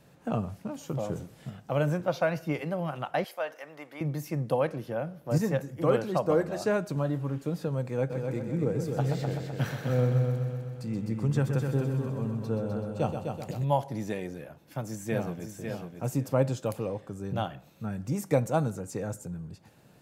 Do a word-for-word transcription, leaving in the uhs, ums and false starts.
Ja, das ist schon Wahnsinn. Schön. Ja. Aber dann sind wahrscheinlich die Erinnerungen an Eichwald M D B ein bisschen deutlicher. Weil die sind ja deutlich deutlicher, war. Zumal die Produktionsfirma direkt, direkt gegenüber ist. die, die Kundschaft der Film und äh, ja, ja, ja. Ich mochte die Serie sehr. Ich fand sie sehr, ja, sehr, witzig. sehr, sehr witzig. Hast du die zweite Staffel auch gesehen? Nein. Nein, die ist ganz anders als die erste nämlich.